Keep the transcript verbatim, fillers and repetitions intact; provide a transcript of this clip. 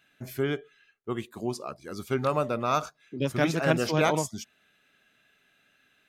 Phil wirklich großartig. Also Phil Neumann danach, das für Ganze mich einer der stärksten. Halt